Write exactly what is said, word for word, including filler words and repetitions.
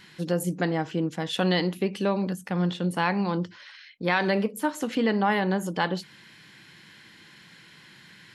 Also da sieht man ja auf jeden Fall schon eine Entwicklung, das kann man schon sagen. Und ja, und dann gibt es auch so viele neue, ne? So dadurch,